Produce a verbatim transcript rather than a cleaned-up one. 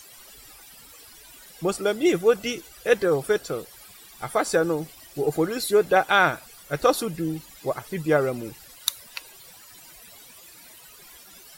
Muslimifo di Eid Fitr afahyɛ no wɔ Oforisuo da a ɛtɔ so du wɔ afe biara mu.